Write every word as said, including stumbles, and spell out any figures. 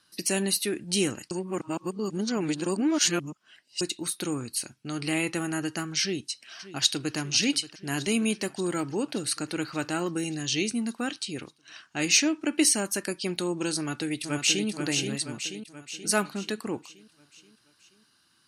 специальностью делать. Выбор был мужем и другому шлюбу устроиться, но для этого надо там жить. А чтобы там жить, надо иметь такую работу, с которой хватало бы и на жизнь, и на квартиру. А еще прописаться каким-то образом, а то ведь вообще никуда не возьмут. Замкнутый круг.